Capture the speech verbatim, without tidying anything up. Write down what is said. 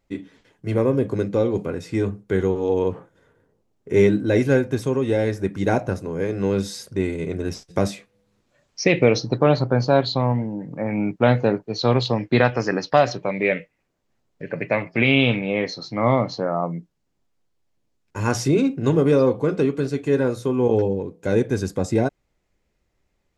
Y mi mamá me comentó algo parecido, pero el- la isla del tesoro ya es de piratas, ¿no? ¿Eh? No es de en el espacio. Sí, pero si te pones a pensar, son en Planeta del Tesoro, son piratas del espacio también. El Capitán Flynn y esos, ¿no? O sea, Ah, sí, no me había dado cuenta. Yo pensé que eran solo cadetes espaciales.